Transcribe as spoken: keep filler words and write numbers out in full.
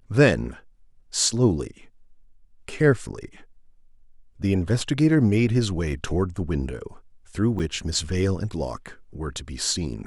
Then, slowly, carefully, the investigator made his way toward the window through which Miss Vale and Locke were to be seen.